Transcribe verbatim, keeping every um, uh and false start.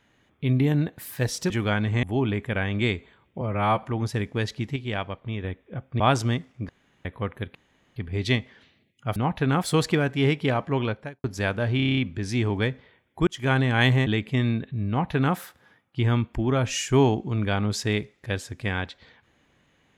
Indian festive जो गाने हैं वो लेकर आएंगे और आप लोगों से रिक्वेस्ट की थी कि आप अपनी अपनी आवाज़ में रिकॉर्ड करके भेजें। अब नॉट इनफ। अफसोस की बात यह है कि आप लोग लगता है कुछ ज़्यादा ही बिजी हो गए। कुछ गाने आए हैं लेकिन नॉट इनफ कि हम पूरा शो उन गानों से कर सकें आज।